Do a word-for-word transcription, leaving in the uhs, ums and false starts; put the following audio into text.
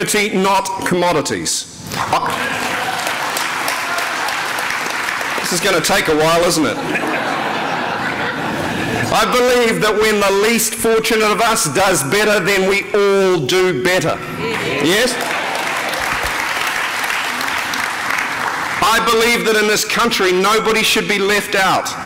not commodities. This is going to take a while, isn't it? I believe that when the least fortunate of us does better, then we all do better. Yes? I believe that in this country, nobody should be left out.